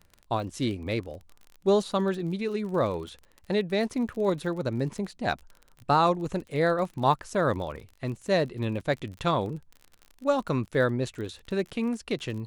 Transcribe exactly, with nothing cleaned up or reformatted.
On seeing Mabel, Will Sommers immediately rose, and advancing towards her with a mincing step, bowed with an air of mock ceremony, and said in an affected tone, "Welcome, fair mistress, to the king's kitchen,